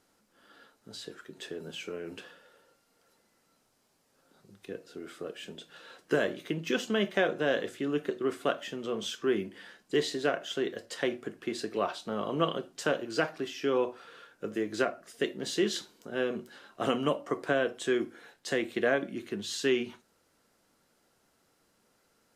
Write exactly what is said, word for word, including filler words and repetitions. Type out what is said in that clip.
Let's see if we can turn this round and get the reflections. There, you can just make out there, if you look at the reflections on screen, this is actually a tapered piece of glass. Now, I'm not exactly sure of the exact thicknesses, um, and I'm not prepared to take it out. You can see